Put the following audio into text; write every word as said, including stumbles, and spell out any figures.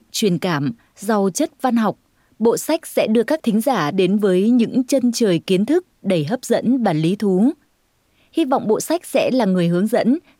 truyền cảm, giàu chất văn học, bộ sách sẽ đưa các thính giả đến với những chân trời kiến thức đầy hấp dẫn và lý thú. Hy vọng bộ sách sẽ là người hướng dẫn